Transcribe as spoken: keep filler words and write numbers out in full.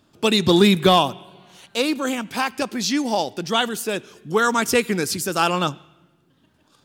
but he believed God. Abraham packed up his U-Haul. The driver said, where am I taking this? He says, I don't know.